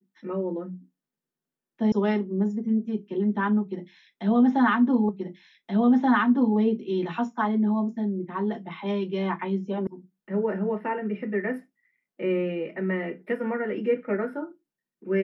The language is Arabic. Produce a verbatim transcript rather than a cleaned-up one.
لا والله. طيب سؤال بمناسبة ان انت اتكلمت عنه كده، هو مثلا عنده هو كده هو مثلا عنده هواية ايه؟ لاحظت عليه ان هو مثلا متعلق بحاجة عايز يعمل؟ هو هو فعلا بيحب الرسم. إيه، اما كذا مره الاقيه جايب كراسه